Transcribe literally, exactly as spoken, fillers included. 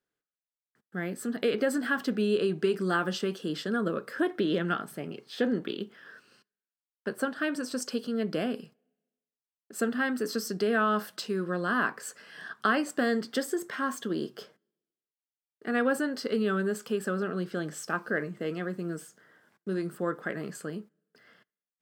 right? Sometimes it doesn't have to be a big lavish vacation, although it could be. I'm not saying it shouldn't be. But sometimes it's just taking a day. Sometimes it's just a day off to relax. I spent just this past week, and I wasn't, you know, in this case, I wasn't really feeling stuck or anything. Everything was moving forward quite nicely.